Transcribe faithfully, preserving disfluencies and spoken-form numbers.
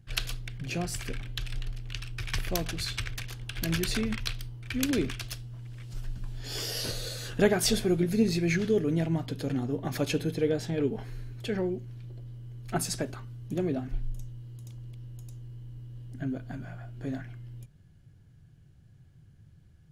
Just focus, and you see, you will. Ragazzi, io spero che il video vi sia piaciuto. L'ogni armato è tornato. Un faccio a tutti ragazzi nel lupo. Ciao ciao. Anzi aspetta, vediamo i danni. E eh beh, eh beh, beh, i danni.